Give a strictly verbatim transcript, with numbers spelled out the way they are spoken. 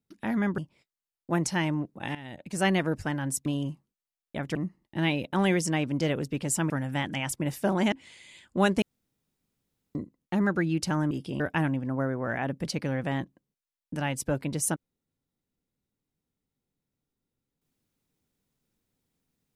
I remember one time, uh, because I never planned on me after, and I only reason I even did it was because somebody for an event and they asked me to fill in. One thing, I remember you telling me, or I don't even know where we were at a particular event that I had spoken to some.